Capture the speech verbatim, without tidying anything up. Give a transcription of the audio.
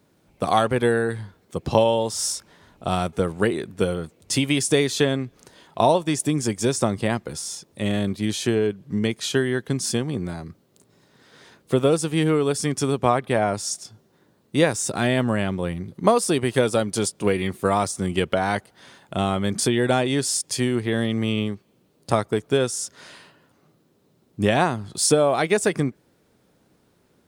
the Arbiter, the Pulse, uh, the ra- the T V station. All of these things exist on campus, and you should make sure you're consuming them. For those of you who are listening to the podcast, yes, I am rambling, mostly because I'm just waiting for Austin to get back. Um, and so you're not used to hearing me talk like this. Yeah, so I guess I can